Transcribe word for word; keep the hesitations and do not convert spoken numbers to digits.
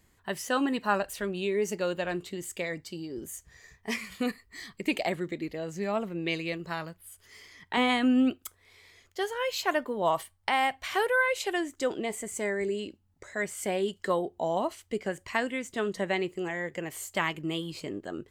I've so many palettes from years ago that I'm too scared to use. I think everybody does. We all have a million palettes. Um, does eyeshadow go off? Uh, powder eyeshadows don't necessarily per se go off because powders don't have anything that are going to stagnate in them.